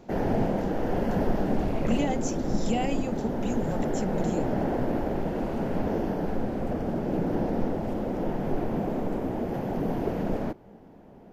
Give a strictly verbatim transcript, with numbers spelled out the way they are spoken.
Блять, я ее купил в октябре.